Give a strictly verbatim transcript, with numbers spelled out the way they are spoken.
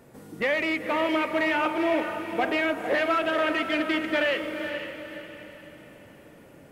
ਜਿਹੜੀ ਕੌਮ ਆਪਣੇ ਆਪ ਨੂੰ ਵੱਡਿਆਂ ਸੇਵਾਦਾਰਾਂ ਦੀ ਗਿਣਤੀ 'ਚ ਕਰੇ,